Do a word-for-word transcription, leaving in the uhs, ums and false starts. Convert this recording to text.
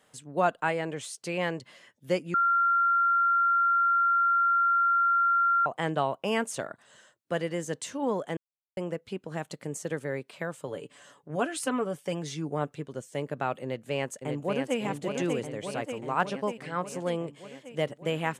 is what I understand that you end all answer, but it is a tool and something that people have to consider very carefully. What are some of the things you want people to think about in advance, and what do they have to do? Is there psychological counseling that they have